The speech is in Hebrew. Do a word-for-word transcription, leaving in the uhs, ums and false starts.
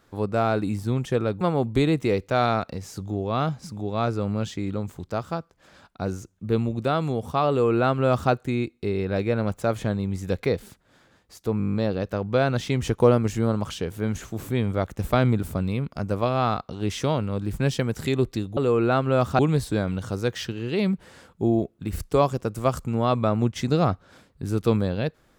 עבודה על איזון של הגוף. המוביליטי הייתה סגורה, סגורה זה אומר שהיא לא מפותחת, אז במוקדם מאוחר לעולם לא יכלתי אה, להגיע למצב שאני מזדקף. זאת אומרת, הרבה אנשים שכל הם יושבים על מחשב והם שפופים והכתפיים מלפנים, הדבר הראשון, עוד לפני שהם התחילו תרגול, לעולם לא יכל גול מסוים לחזק שרירים, הוא לפתוח את הטווח תנועה בעמוד שדרה. זאת אומרת,